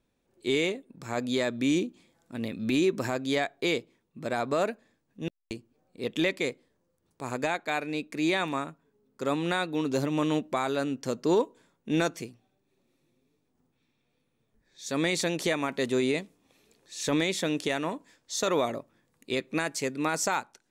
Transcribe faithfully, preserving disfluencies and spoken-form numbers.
ए भाग्या B अने B भाग्या ए बराबर नथी। एटले के भागाकारनी क्रिया में क्रमना गुणधर्मनुं पालन थतुं नथी। समय संख्या माटे जोईए। समय संख्यानो सरवाळो एकना छेदमां सात